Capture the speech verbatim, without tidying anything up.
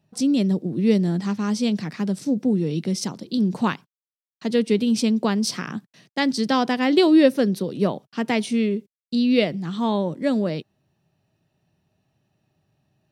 今年的五月呢，他发现卡卡的腹部有一个小的硬块，他就决定先观察，但直到大概六月份左右，他带去医院，然后认为